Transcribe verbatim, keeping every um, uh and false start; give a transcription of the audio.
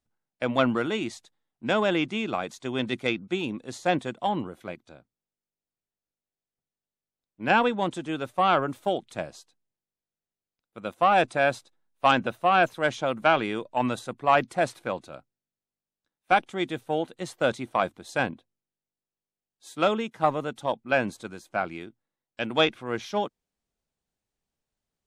and when released, no L E D lights to indicate beam is centered on reflector. Now we want to do the fire and fault test. For the fire test, find the fire threshold value on the supplied test filter. Factory default is thirty-five percent. Slowly cover the top lens to this value and wait for a short